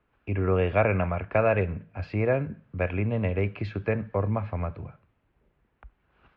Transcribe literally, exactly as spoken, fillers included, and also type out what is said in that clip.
Hirurogeigarren hamarkadaren hasieran Berlinen eraiki zuten horma famatua.